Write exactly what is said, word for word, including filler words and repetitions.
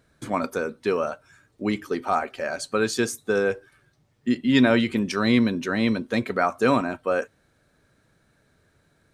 wanted to do a weekly podcast, but it's just the, you, you know, you can dream and dream and think about doing it, but